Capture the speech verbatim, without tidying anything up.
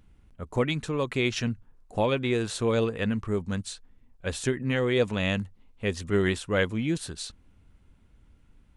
According to location, quality of the soil, and improvements, a certain area of land has various rival uses.